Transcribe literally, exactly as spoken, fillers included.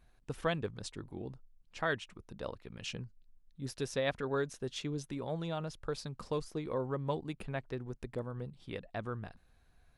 The friend of Mister Gould, charged with the delicate mission, used to say afterwards that she was the only honest person closely or remotely connected with the government he had ever met.